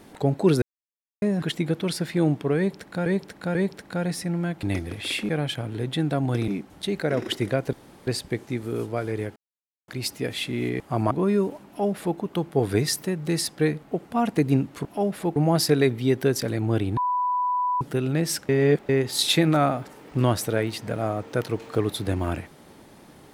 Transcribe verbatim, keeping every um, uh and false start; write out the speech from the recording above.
concurs de câștigător să fie un proiect care, care, care se numea Negre. Și era așa, legenda Mării. Cei care au câștigat, respectiv Valeria Cristia și Amagoiu, au făcut o poveste despre o parte din au făcut frumoasele vietăți ale Mării. Întâlnesc pe scena noastră aici de la Teatrul Căluțul de Mare.